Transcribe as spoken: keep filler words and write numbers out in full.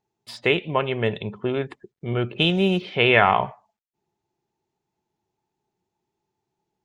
State monument includes Mukini Heiau.